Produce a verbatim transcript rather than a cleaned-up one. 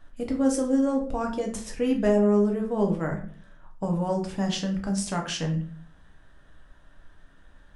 It was a little pocket three-barrel revolver of old-fashioned construction.